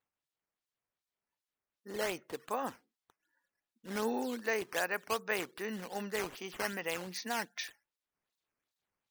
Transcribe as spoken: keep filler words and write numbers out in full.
Leite på. Nå leiter jeg på Beitun om det ikke kommer regn snart.